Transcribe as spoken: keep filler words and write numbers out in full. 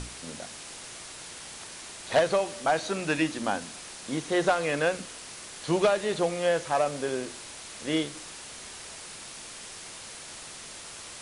있습니다. 계속 말씀드리지만 이 세상에는 두 가지 종류의 사람들이